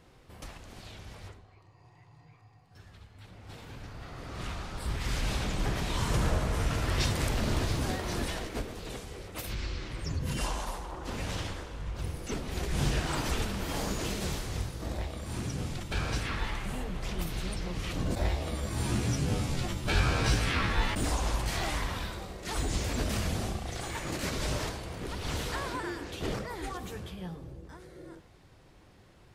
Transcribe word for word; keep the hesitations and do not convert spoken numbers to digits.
Quadra kill.